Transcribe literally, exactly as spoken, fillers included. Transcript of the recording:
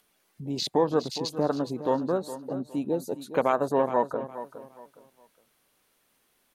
Disposa de cisternes i tombes antigues excavades a la roca.